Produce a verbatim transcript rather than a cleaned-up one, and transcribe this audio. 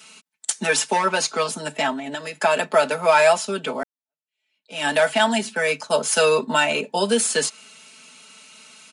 There's four of us girls in the family, and then we've got a brother who I also adore. And our family is very close. So my oldest sister